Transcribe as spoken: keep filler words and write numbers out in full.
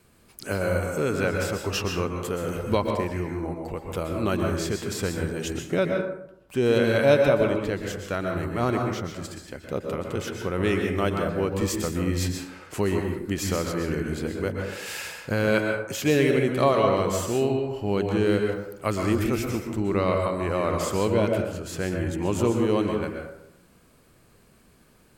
az elszakosodott baktériumokat nagy szétszennyezésnek eltávolítják, és utána még mechanikusan tisztítják tartalat, és akkor a végén nagyjából tiszta víz folyik vissza az élővizekbe. És lényegében itt arról van szó, hogy az az infrastruktúra, ami arra szolgált, hogy ez a szennyvíz mozogjon, illetve